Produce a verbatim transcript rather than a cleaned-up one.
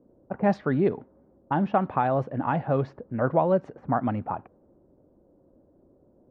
Podcast for you. I'm Sean Pyles, and I host NerdWallet's Smart Money Podcast.